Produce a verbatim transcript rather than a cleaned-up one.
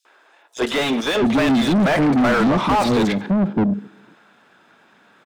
The gang then planned to use McIntyre as a hostage.